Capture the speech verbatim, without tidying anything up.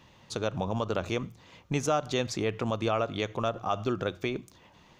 Mohammed Rahim, Nisar James ஏற்றுமதியாளர் இயக்குனர் Abdul rugby,